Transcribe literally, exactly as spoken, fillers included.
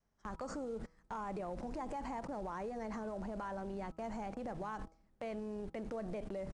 ค่ะก็คือเดี๋ยวพกยาแก้แพ้เผื่อไว้ยังไงทางโรงพยาบาลเรามียาแก้แพ้ที่แบบว่าเป็นเป็นตัวเด็ดเลย